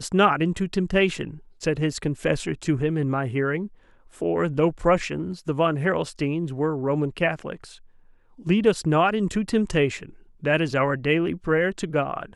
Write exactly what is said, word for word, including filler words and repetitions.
us not into temptation, said his confessor to him in my hearing, for though Prussians, the von Harrelsteins were Roman Catholics. Lead us not into temptation. That is our daily prayer to God.